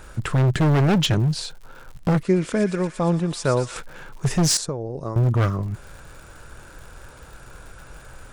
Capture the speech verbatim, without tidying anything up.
between two religions, Barkilphedro found himself with his soul on the ground.